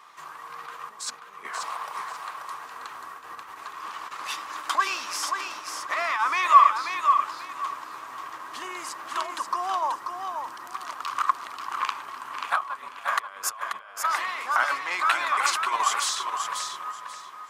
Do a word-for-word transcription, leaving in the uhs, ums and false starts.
Please, please. Hey, amigos, amigos. Please, don't go. I'm making explosives.